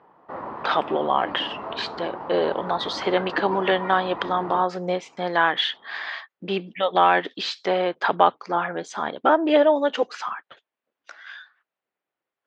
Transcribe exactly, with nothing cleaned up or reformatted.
tablolar, işte, eee, ondan sonra seramik hamurlarından yapılan bazı nesneler, biblolar, işte, tabaklar vs. Ben bir ara ona çok sardım.